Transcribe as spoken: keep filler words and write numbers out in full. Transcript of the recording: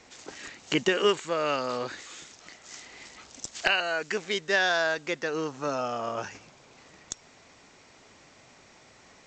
Kita U F O. Ah, Gufida kita U F O.